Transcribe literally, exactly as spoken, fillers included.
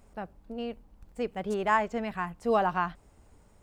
แบบนี่สิบนาทีได้ใช่ไหมคะชัวร์เหรอคะ